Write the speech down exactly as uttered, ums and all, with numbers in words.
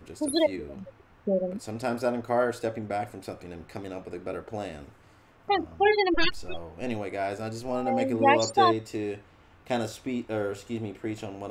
just a few. But sometimes that requires stepping back from something and coming up with a better plan. Um, so anyway, guys, I just wanted to make a little update to kind of speak, or excuse me, preach on what